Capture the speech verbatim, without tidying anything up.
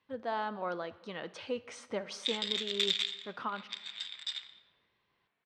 to them or like, you know, takes their sanity, their conscience